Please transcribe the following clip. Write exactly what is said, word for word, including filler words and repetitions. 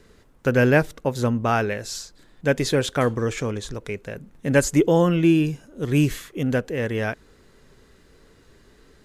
to the left of Zambales, that is where Scarborough Shoal is located. And that's the only reef in that area.